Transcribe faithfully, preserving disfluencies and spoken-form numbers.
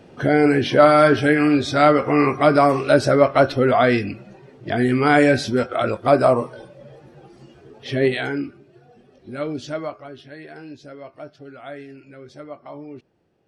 كان شيء سابق القدر لسبقته العين، يعني ما يسبق القدر شيئا، لو سبق شيئا سبقته العين، لو سبقه